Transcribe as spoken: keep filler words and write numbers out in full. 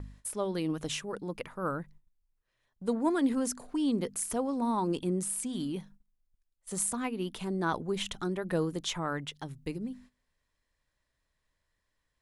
slowly and with a short look at her. "The woman who has queened so long in C. Society cannot wish to undergo the charge of bigamy."